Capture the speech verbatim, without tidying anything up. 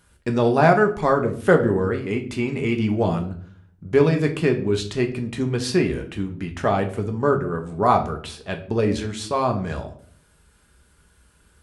In the latter part of February eighteen eighty-one, Billy the Kid was taken to Mesilla to be tried for the murder of Roberts at Blazer's sawmill.